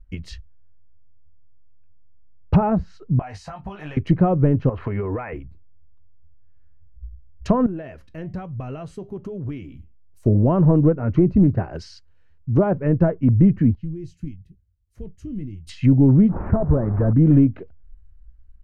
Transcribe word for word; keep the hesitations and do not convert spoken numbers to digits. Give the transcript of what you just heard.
it. Pass by Sample Electrical Ventures for your ride. Turn left, enter Bala Sokoto Way for one hundred twenty meters. Drive enter Ibitri Kiwe Street. For two minutes, you go reach ShopRite Jabi Lake